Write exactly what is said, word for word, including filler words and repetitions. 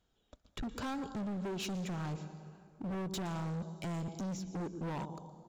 Tukang Innovation Drive, Rochdale and Eastwood Walk.